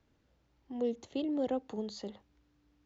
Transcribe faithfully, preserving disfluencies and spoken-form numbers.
мультфильмы рапунцель